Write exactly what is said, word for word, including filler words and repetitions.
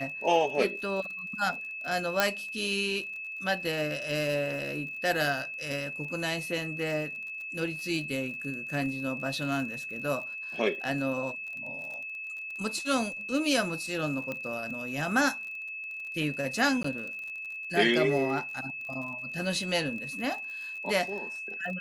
ああ、はい。えっと、まあ、あの、ワイキキまで、えー行ったら、えー国内線で乗り継いでいく感じの場所なんですけど、はい。あの、もちろん、海はもちろんのこと、あの、山っていうか、ジャングルなんかも、ええああの、楽しめるんですね。あ、で、そうなんですね。